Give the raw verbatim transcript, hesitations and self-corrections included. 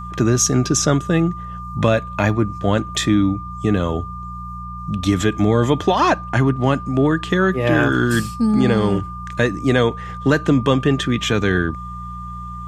this into something, but I would want to, you know, give it more of a plot. I would want more character, yeah. you know, I, you know, let them bump into each other.